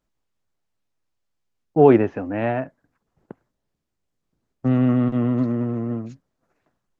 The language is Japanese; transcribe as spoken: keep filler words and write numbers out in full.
多いですよね。うーん。